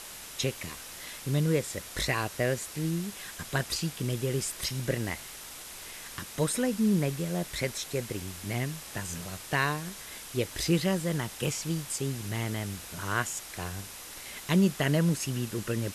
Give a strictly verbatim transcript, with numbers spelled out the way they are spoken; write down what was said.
čeká. Jmenuje se Přátelství a patří k neděli stříbrné. A poslední neděle před Štědrým dnem, ta zlatá, je přiřazena ke svíci jménem Láska. Ani ta nemusí být úplně